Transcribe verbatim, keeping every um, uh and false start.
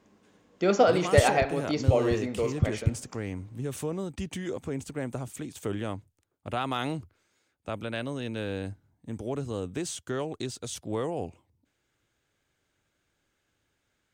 Det var så og lidt, at jeg havde mod for raising those questions. Instagram. Vi har fundet de dyr på Instagram, der har flest følgere. Og der er mange. Der er blandt andet en, øh, en bruger, der hedder This Girl is a Squirrel.